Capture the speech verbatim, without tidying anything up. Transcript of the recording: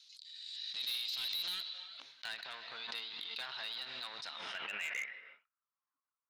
你哋快啲啦！大舅佢哋而家喺欣澳站等緊你哋。